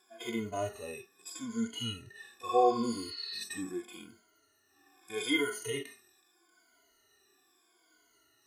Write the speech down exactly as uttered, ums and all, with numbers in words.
Hitting byplay. It's too routine. The whole movie is too routine. There's Ebert's take.